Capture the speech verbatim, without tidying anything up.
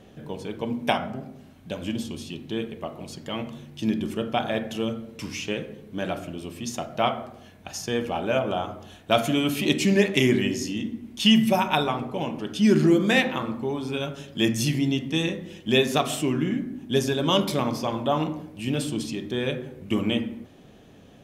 est considéré comme tabou dans une société et par conséquent qui ne devrait pas être touché, mais la philosophie s'attaque à ces valeurs-là. La philosophie est une hérésie qui va à l'encontre, qui remet en cause les divinités, les absolus, les éléments transcendants d'une société donnée.